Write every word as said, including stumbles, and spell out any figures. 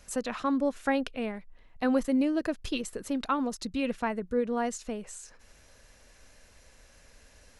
such a humble, frank air, and with a new look of peace that seemed almost to beautify the brutalized face.